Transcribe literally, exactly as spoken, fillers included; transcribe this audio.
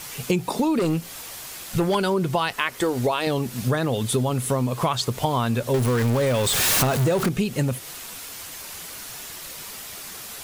including the one owned by actor Ryan Reynolds, the one from across the pond over in Wales. Uh, they'll compete in the